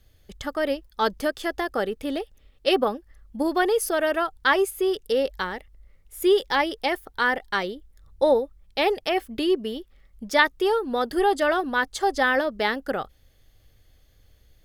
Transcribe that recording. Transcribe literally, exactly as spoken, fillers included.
ବୈଠକରେ ଅଧ୍ୟକ୍ଷତା କରିଥିଲେ ଏବଂ ଭୁବନେଶ୍ୱରର ଆଇସିଏଆର୍, ସିଆଇଏଫ୍ଆର୍ଆଇ ଓ ଏନ୍ଏଫ୍‌ଡିବି ଜାତୀୟ ମଧୁର ଜଳ ମାଛ ଜାଆଁଳ ବ୍ୟାଙ୍କର